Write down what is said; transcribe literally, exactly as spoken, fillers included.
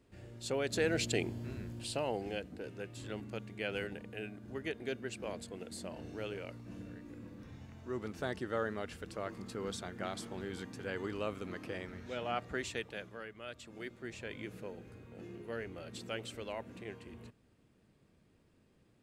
So it's an interesting mm. song that, that, that you know, put together, and, and we're getting good response on that song, really are. Very good. Ruben, thank you very much for talking to us on Gospel Music today. We love the McCameys. Well, I appreciate that very much, and we appreciate you folk very much. Thanks for the opportunity.